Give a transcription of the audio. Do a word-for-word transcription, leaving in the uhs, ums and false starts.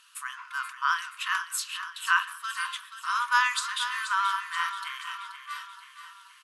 Friend of mine just shot footage of our session on that day.